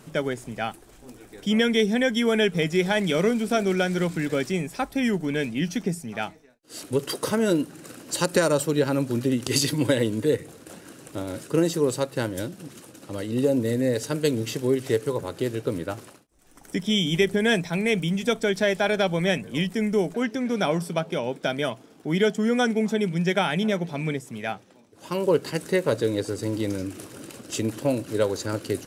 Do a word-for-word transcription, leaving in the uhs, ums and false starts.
있다고 했습니다. 비명계 현역 의원을 배제한 여론조사 논란으로 불거진 사퇴 요구는 일축했습니다. 뭐 툭하면 사퇴하라 소리 하는 분들이 계신 모양인데 어, 그런 식으로 사퇴하면 아마 일 년 내내 삼백육십오 일 대표가 바뀌어야 될 겁니다. 특히 이 대표는 당내 민주적 절차에 따르다 보면 일 등도 꼴등도 나올 수밖에 없다며 오히려 조용한 공천이 문제가 아니냐고 반문했습니다. 황골 탈퇴 과정에서 생기는 진통이라고 생각해